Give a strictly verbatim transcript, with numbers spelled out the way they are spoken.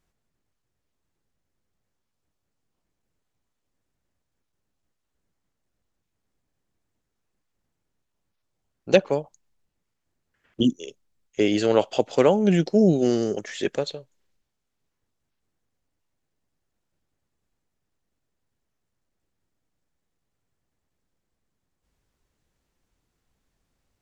D'accord. Et, et ils ont leur propre langue, du coup, ou on- tu sais pas ça?